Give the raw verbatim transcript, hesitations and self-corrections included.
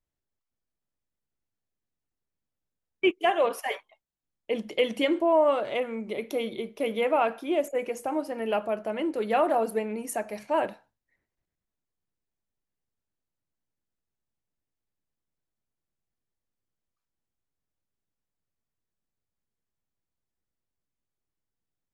Sí, claro, o sea, el, el tiempo em, que, que lleva aquí es de que estamos en el apartamento y ahora os venís a quejar.